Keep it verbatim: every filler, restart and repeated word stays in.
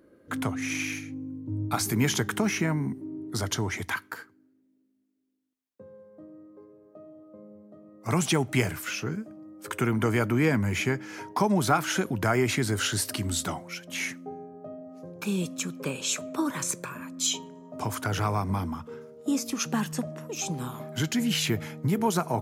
Ktoś. A z tym jeszcze ktośem zaczęło się tak. Rozdział pierwszy, w którym dowiadujemy się, komu zawsze udaje się ze wszystkim zdążyć. Tyciu, Tesiu, pora spać. Powtarzała mama. Jest już bardzo późno. Rzeczywiście, niebo za oknem